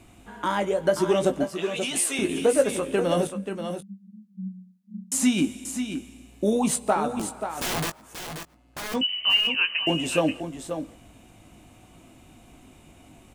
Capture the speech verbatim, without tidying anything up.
área da segurança pública. E se, só terminando, só terminando, se, se o Estado, o Estado condição, condição